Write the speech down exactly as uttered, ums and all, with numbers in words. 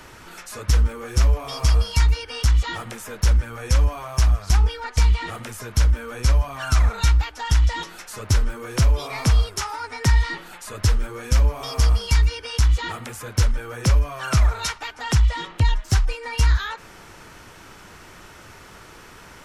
So tell me where you are. I me say tell me where you are. Show me what you got. I me say tell me where you are. So tell me where you are. So tell me where you are. I me say tell me where you are.